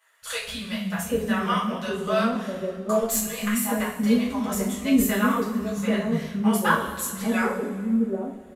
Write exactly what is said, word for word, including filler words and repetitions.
entre guillemets, parce qu'évidemment, on devra continuer à s'adapter, mais pour moi, c'est une excellente nouvelle. On se parle du bilan.